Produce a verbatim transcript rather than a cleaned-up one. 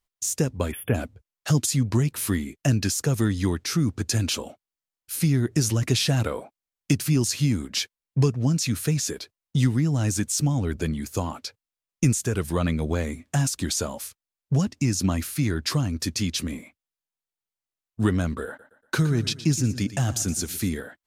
Step by Step helps you break free and discover your true potential. Fear is like a shadow. It feels huge, but once you face it, you realize it's smaller than you thought. Instead of running away, ask yourself, what is my fear trying to teach me? Remember, courage isn't the absence of fear.